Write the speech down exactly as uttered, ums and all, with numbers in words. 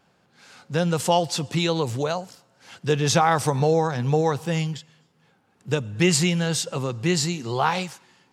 Then the false appeal of wealth, the desire for more and more things, the busyness of a busy life